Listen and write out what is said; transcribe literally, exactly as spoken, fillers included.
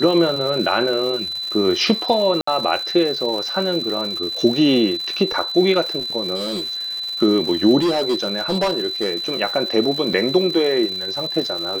그러면은 나는 그 슈퍼나 마트에서 사는 그런 그 고기, 특히 닭고기 같은 거는 그 뭐 요리하기 전에 한번 이렇게 좀 약간 대부분 냉동돼 있는 상태잖아.